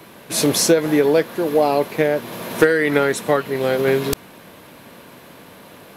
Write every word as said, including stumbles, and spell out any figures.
Some seventy Electra Wildcat, very nice parking light lenses.